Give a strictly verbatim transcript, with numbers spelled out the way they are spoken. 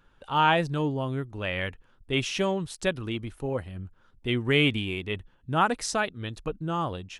The eyes no longer glared. They shone steadily before him. They radiated, not excitement, but knowledge.